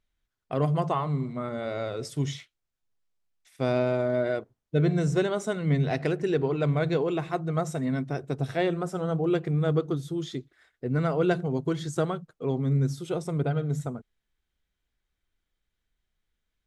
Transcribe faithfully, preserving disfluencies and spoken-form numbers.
اروح مطعم آه، سوشي. ف ده بالنسبه لي مثلا من الاكلات اللي بقول لما اجي اقول لحد مثلا، يعني انت تتخيل مثلا وانا بقول لك ان انا باكل سوشي، ان انا اقول لك ما باكلش سمك رغم ان السوشي اصلا بيتعمل من السمك.